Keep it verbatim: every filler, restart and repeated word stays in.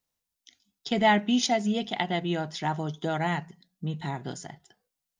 که در بیش از یک ادبیات رواج دارد میپردازد.